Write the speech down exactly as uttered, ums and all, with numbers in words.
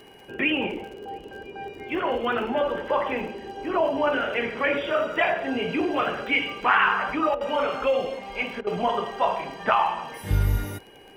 being. You don't want to motherfucking, you don't want to embrace your destiny. You want to get by. You don't want to go into the motherfucking dark.